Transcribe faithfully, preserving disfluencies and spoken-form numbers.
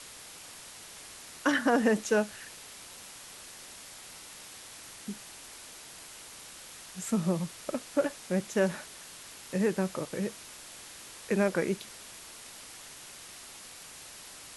めっちゃ、そう。めっちゃ、え、なんか、え、え、なんか、いき